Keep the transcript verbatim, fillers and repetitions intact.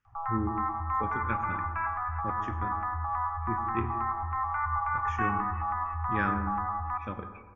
ffotograffau, ortiwffau, gwyddbwyll, acsiwn, iawn, llawer.